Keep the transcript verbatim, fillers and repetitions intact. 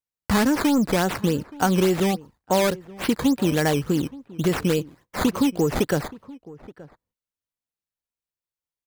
اٹھارہ سو انچاس میں انگریزوں اور سکھوں کی لڑائی ہوئی جس میں سکھوں کو شکست